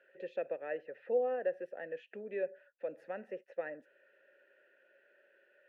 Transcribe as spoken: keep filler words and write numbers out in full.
kritischer Bereiche vor. Das ist eine Studie von zweitausendzweiundzwanzig.